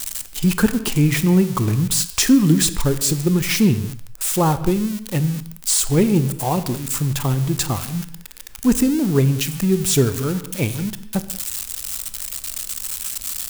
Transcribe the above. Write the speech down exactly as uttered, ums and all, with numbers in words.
he could occasionally glimpse two loose parts of the machine, flapping and swaying oddly from time to time, within the range of the observer, and at